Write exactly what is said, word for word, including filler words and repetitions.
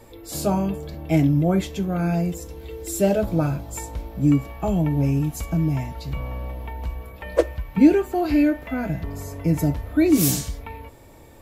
soft and moisturized set of locks you've always imagined. Beautiful Hair Products is a premium